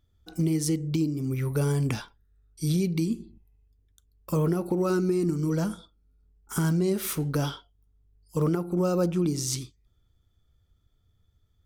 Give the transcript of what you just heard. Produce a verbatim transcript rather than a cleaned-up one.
n'ez'eddiini mu Uganda. Yidi, olunaku lw'ameenunula, ameefuga, olunaku lw'abajulizi.